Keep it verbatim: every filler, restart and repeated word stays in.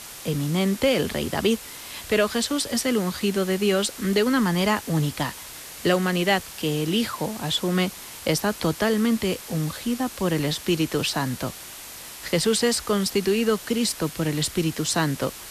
eminente, el rey David. Pero Jesús es el ungido de Dios de una manera única. La humanidad que el Hijo asume está totalmente ungida por el Espíritu Santo. Jesús es constituido Cristo por el Espíritu Santo.